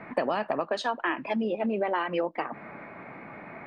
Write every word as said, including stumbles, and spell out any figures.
แต่ว่า แต่ว่าก็ชอบอ่าน ถ้ามี ถ้ามีเวลา มีโอกาส